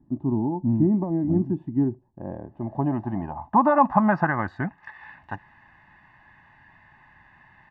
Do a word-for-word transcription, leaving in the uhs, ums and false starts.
않도록 음. 개인 방역에 음. 힘쓰시길 에, 좀 권유를 드립니다. 또 다른 판매 사례가 있어요?